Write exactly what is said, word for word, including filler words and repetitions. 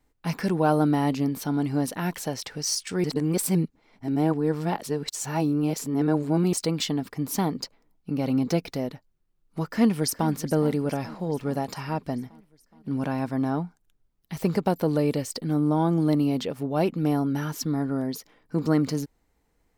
I could well imagine someone who has access to a street and a woman extinction of consent and getting addicted. What kind of responsibility would I hold were that to happen? And would I ever know? I think about the latest in a long lineage of white male mass murderers who blamed his